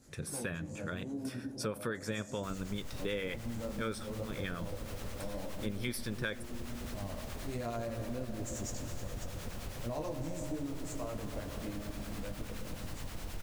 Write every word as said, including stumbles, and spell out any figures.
to send, right? So for example, on the meet today, it was, you know, in Houston, Texas. A I and this system. And all of these will start impacting